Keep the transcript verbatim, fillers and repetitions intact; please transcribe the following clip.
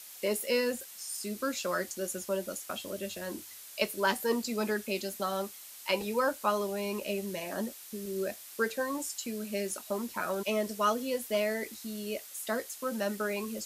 This is super short. This is one of those special editions. It's less than two hundred pages long, and you are following a man who returns to his hometown, and while he is there, he starts remembering his